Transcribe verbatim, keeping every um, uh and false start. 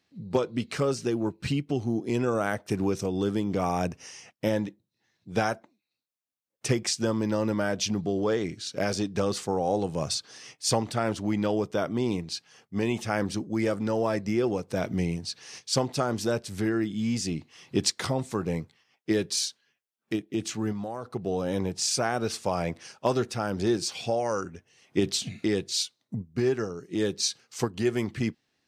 but because they were people who interacted with a living God, and that takes them in unimaginable ways, as it does for all of us. Sometimes we know what that means. Many times we have no idea what that means. Sometimes that's very easy. It's comforting. It's it, it's remarkable, and it's satisfying. Other times it's hard. It's it's bitter. It's forgiving people